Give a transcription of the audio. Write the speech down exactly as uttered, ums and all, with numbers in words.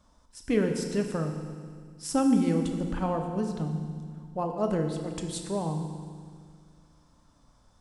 Spirits differ. Some yield to the power of wisdom, while others are too strong.